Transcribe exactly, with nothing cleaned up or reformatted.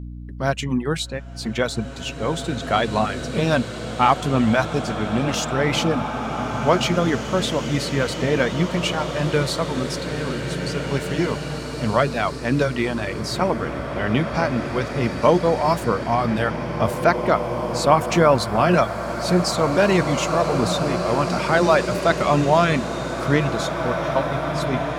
Matching in your state suggested dosage guidelines and optimum methods of administration. Once you know your personal E C S data, you can shop Endo supplements tailored specifically for you. And right now, EndoDNA is celebrating their new patent with a BOGO offer on their Effecta soft gels lineup. Since so many of you struggle with sleep, I want to highlight Effecta Unwind, created to support healthy sleep